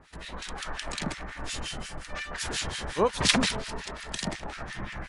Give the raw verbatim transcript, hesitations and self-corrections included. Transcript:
Whoops.